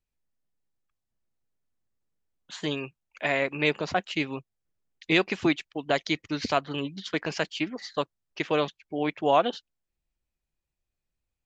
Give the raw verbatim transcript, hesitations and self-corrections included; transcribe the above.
Sim, é meio cansativo. Eu que fui, tipo, daqui para os Estados Unidos foi cansativo, só que foram, tipo, oito horas.